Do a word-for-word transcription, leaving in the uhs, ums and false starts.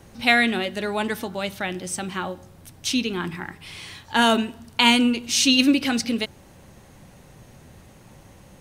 paranoid that her wonderful boyfriend is somehow cheating on her. Um, and she even becomes convinced